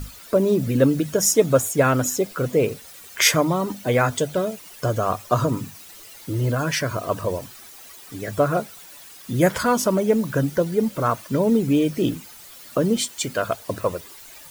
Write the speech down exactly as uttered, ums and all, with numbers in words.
पनी विलम्बितस्य बस्यानस्य कृते क्षमाम् अयाचत तदा अहं निराशः अभवम्, यतः यथा समयं गन्तव्यं प्राप्नोमि वेति अनिश्चितः अभवत्।